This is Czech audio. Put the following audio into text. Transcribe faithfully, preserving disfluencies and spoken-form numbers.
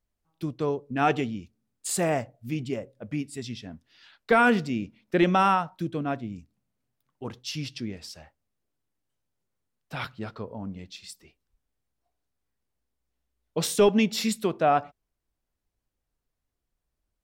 tuto naději, chce vidět a být s Ježíšem. Každý, který má tuto naději, očišťuje se tak, jako on je čistý. Osobní čistota